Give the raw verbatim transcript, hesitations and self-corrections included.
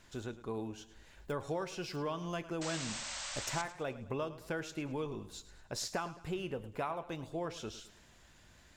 as it goes. Their horses run like the wind, attack like bloodthirsty wolves, a stampede of galloping horses.